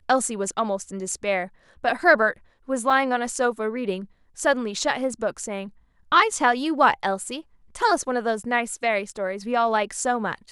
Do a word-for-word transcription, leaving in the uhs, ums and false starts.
Elsie was almost in despair, but Herbert, who was lying on a sofa reading, suddenly shut his book, saying, "I tell you what, Elsie, tell us one of those nice fairy stories we all like so much."